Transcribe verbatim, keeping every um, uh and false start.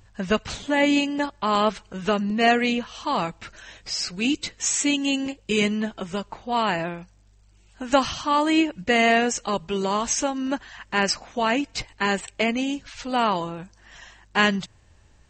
the playing of the merry harp, sweet singing in the choir. The holly bears a blossom as white as any flower, and